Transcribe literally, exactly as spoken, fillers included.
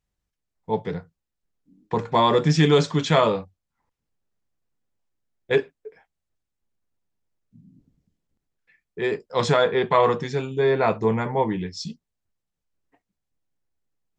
Ópera. Porque Pavarotti sí lo he escuchado. Eh, eh, o sea, eh, Pavarotti es el de la Donna Mobile, ¿sí?